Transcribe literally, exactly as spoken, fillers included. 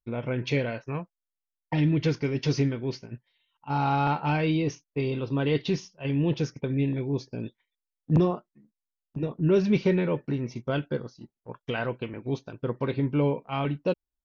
las rancheras, ¿no? Hay muchas que de hecho sí me gustan. Ah, hay este, los mariachis, hay muchas que también me gustan. No, no, no es mi género principal, pero sí, por claro que me gustan. Pero por ejemplo, ahorita